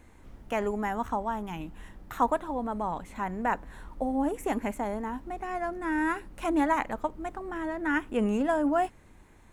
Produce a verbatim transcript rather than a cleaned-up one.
แกรู้ไหมว่าเขาว่าไงเขาก็โทรมาบอกฉันแบบโอ้ยเสียงใสๆเลยนะไม่ได้แล้วนะแค่นี้แหละแล้วก็ไม่ต้องมาแล้วนะอย่างนี้เลยเว้ย